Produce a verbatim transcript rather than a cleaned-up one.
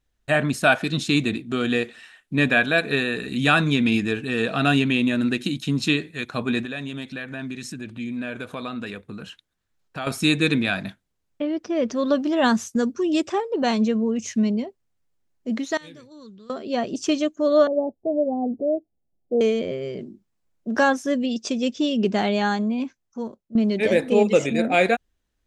Her misafirin şeyidir böyle, ne derler, e, yan yemeğidir. E, ana yemeğin yanındaki ikinci e, kabul edilen yemeklerden birisidir. Düğünlerde falan da yapılır. Tavsiye ederim yani. Evet, evet, olabilir aslında. Bu yeterli bence, bu üç menü. E, güzel de Evet. oldu. Ya içecek olarak da herhalde e, gazlı bir içecek iyi gider yani bu menüde Evet, o diye olabilir. düşünüyorum. Ayran